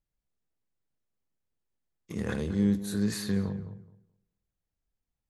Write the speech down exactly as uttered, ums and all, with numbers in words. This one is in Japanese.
いや、憂鬱ですよ。